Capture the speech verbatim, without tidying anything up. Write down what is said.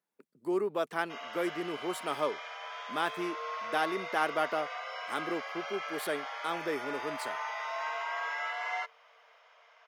गोरुबथान गइदिनुहोस् न हौ, माथि दालिमटारबाट हाम्रो फुपू पुसैँ आउँदै हुनुहुन्छ।